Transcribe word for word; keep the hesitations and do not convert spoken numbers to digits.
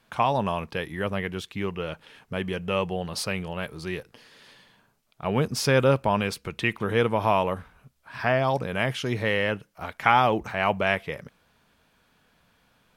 calling on it that year. I think I just killed a, maybe a double and a single, and that was it. I went and set up on this particular head of a holler, howled, and actually had a coyote howl back at me.